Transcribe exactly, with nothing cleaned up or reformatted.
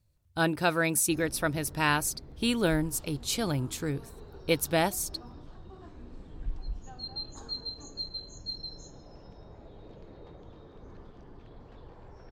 Uncovering secrets from his past, he learns a chilling truth. It's best